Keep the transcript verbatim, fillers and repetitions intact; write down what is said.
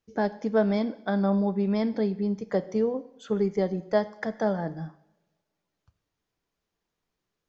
Participà activament en el moviment reivindicatiu Solidaritat Catalana.